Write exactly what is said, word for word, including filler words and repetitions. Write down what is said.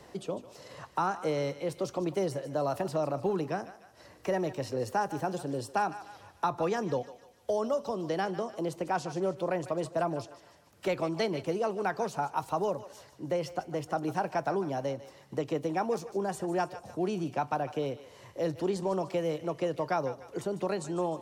a eh, estos comités de la defensa de la República, créeme que se les está atizando, se les está apoyando o no condenando. En este caso, señor Torrens, también esperamos que condene, que diga alguna cosa a favor de, esta, de estabilizar Cataluña, de, de que tengamos una seguridad jurídica para que el turismo no quede, no quede tocado. El señor Torrens no,